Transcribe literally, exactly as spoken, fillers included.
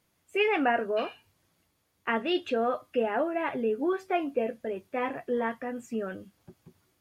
Sin embargo, ha dicho que ahora le gusta interpretar la canción.